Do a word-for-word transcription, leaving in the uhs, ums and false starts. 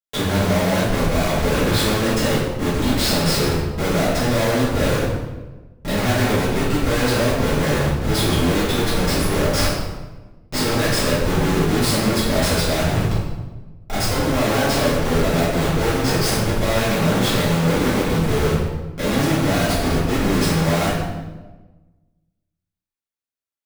So no matter about whatever sort they take, with each sunset, for about ten dollars a pair. And having over fifty pairs of program, this was way too expensive for us. So the next step will be to do some of this process backwards. I spoke in my last article about the importance of simplifying and understanding what you're looking for, and using graphs was a big reason why.